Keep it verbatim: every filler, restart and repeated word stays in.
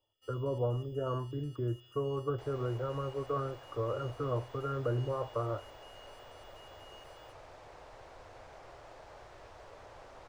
به بابام میگم بیل گیتس رو داشته بگم از دانشگاه انصراف بدن ولی موفق است.